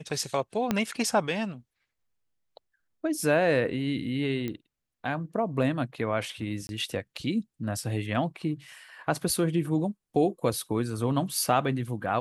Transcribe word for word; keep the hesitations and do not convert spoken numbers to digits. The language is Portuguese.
Então aí você fala, pô, nem fiquei sabendo. Pois é, e, e é um problema que eu acho que existe aqui nessa região, que as pessoas divulgam pouco as coisas ou não sabem divulgar